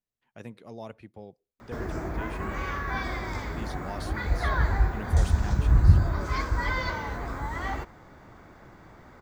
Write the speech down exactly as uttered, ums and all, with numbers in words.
I think a lot of people, their interpretation of these lawsuits and enforcement actions